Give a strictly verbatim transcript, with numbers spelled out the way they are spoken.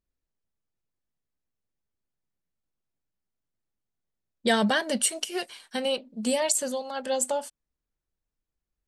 Ya ben de çünkü hani diğer sezonlar biraz daha